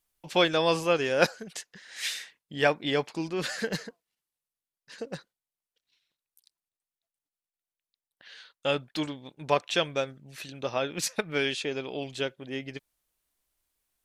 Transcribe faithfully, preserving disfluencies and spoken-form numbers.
Top oynamazlar ya. Yap, yapıldı. Ha, dur bakacağım ben bu filmde harbiden böyle şeyler olacak mı diye gidip